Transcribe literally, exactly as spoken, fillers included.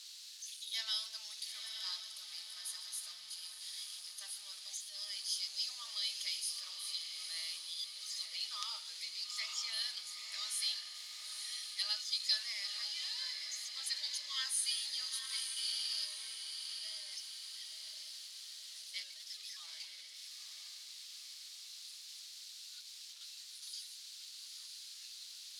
E ela anda muito preocupada também com essa questão de, de estar fumando bastante. Nenhuma mãe quer isso para um filho, né? E eu sou bem nova, eu tenho vinte e sete anos, então assim, ela fica, né? Ai, se você continuar assim, eu te perder, né? É complicado.